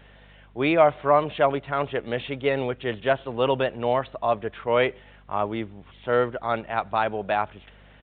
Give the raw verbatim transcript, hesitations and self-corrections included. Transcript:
We are from Shelby Township, Michigan, which is just a little bit north of Detroit. Uh, we've served on at Bible Baptist.